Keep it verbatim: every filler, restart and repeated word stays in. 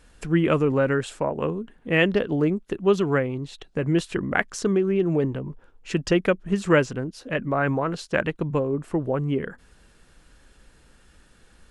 Three other letters followed, and at length it was arranged that Mister Maximilian Wyndham should take up his residence at my monastic abode for one year.